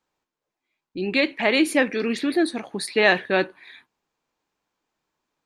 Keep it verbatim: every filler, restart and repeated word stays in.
Ингээд Парис явж үргэлжлүүлэн сурах хүслээ орхиод